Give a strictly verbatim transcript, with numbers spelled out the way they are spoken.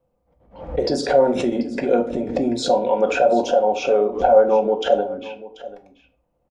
It is currently the opening theme song on the Travel Channel show Paranormal Challenge.